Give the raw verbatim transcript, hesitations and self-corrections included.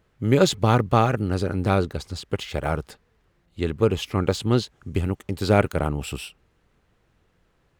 مےٚ ٲس بار بار نظر انداز گژھنس پیٹھ شرارتھ ییٚلہ بہٕ ریسٹورینٹس منٛز بیہنُک انتظار کران اوسُس۔